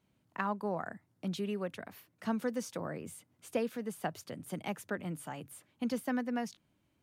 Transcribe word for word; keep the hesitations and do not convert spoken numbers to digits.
Al Gore and Judy Woodruff come for the stories, stay for the substance and expert insights into some of the most